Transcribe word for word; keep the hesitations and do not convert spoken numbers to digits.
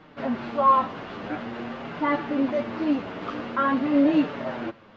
and soft, tapping the teeth underneath.